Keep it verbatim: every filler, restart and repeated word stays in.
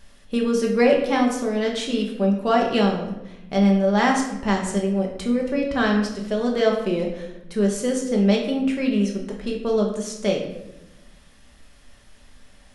He was a great counselor and a chief when quite young, and in the last capacity went two or three times to Philadelphia to assist in making treaties with the people of the state.